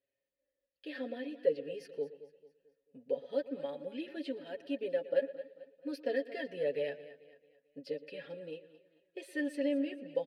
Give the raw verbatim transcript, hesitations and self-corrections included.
کہ ہماری تجویز کو بہت معمولی وجوہات کی بنا پر مسترد کر دیا گیا، جبکہ ہم نے اس سلسلے میں